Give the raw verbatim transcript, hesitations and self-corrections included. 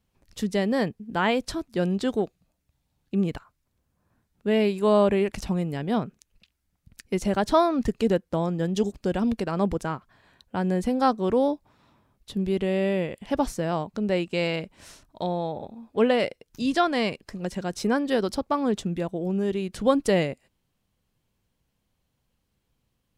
주제는 나의 첫 연주곡입니다. 왜 이거를 이렇게 정했냐면 제가 처음 듣게 됐던 연주곡들을 함께 나눠보자 라는 생각으로 준비를 해봤어요. 근데 이게 어 원래 이전에 그러니까 제가 지난주에도 첫 방을 준비하고 오늘이 두 번째